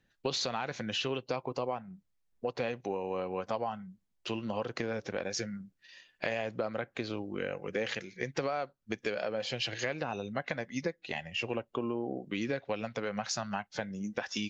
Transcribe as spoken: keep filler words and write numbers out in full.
بص انا عارف ان الشغل بتاعكو طبعا متعب و- و- وطبعا طول النهار كده تبقى لازم قاعد بقى مركز و- وداخل. انت بقى بتبقى عشان شغال على المكنه بايدك، يعني شغلك كله بايدك، ولا انت بيبقى مثلا معاك فنيين